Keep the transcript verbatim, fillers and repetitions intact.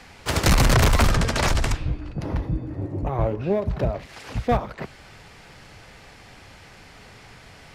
Oh, what the fuck?